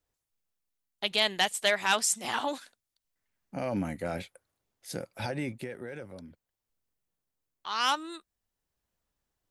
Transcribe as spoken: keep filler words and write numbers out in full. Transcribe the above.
Again, that's their house now. Oh my gosh. So how do you get rid of them? Um,